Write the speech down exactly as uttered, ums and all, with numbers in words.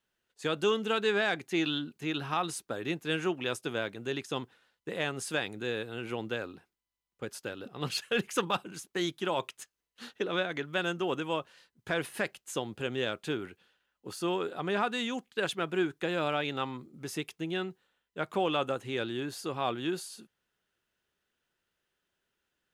Så jag dundrade iväg till, till Hallsberg. Det är inte den roligaste vägen. Det är liksom det är en sväng, det är en rondell på ett ställe. Annars är det liksom bara spikrakt hela vägen. Men ändå, det var perfekt som premiärtur. Och så, ja, men jag hade gjort det som jag brukar göra innan besiktningen. Jag kollade att helljus och halvljus